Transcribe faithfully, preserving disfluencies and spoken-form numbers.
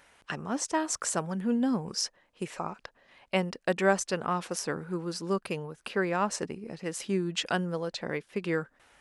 I must ask someone who knows, he thought, and addressed an officer who was looking with curiosity at his huge, unmilitary figure.